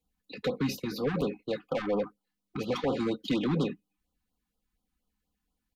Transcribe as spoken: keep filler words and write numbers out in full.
Літописні зводи, як правило, знаходили ті люди,